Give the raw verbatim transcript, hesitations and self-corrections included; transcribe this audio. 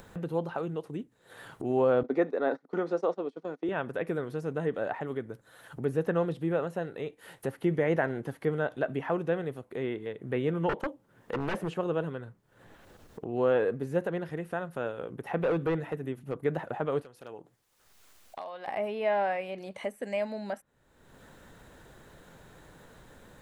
بتوضّح أوي النقطة دي، وبجد أنا كل مسلسل أصلًا باشوفها فيه أنا متأكد إن المسلسل ده هيبقى حلو جدًا، وبالذات إن هو مش بيبقى مثلًا إيه، تفكير بعيد عن تفكيرنا، لأ بيحاولوا دايمًا يفك ي يبيّنوا نقطة الناس مش واخدة بالها منها، وبالذات أمينة خليل فعلًا فبتحب أوي تبيّن الحتّة دي، فبجد ح باحب أوي تمثيلها برضه. آه، لأ هي يعني تحس إن هي ممث